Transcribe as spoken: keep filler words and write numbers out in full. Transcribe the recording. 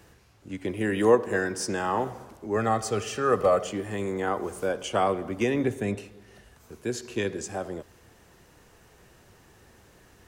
You can hear your parents now. We're not so sure about you hanging out with that child. We're beginning to think that this kid is having a